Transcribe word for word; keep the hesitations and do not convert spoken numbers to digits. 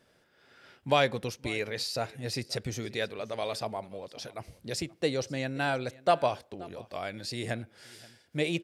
vaikutuspiirissä, ja sitten se pysyy tietyllä tavalla samanmuotoisena. Ja sitten jos meidän näölle tapahtuu jotain, siihen me itse